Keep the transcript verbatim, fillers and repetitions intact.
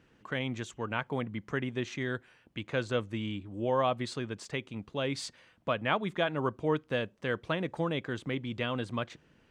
Ukraine just were not going to be pretty this year because of the war, obviously, that's taking place. But now we've gotten a report that their plant at Corn Acres may be down as much